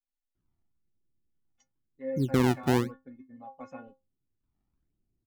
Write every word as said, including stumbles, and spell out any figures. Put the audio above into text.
ये सही कहा, बिल्कुल। बचपन के दिन वापस आ जाते।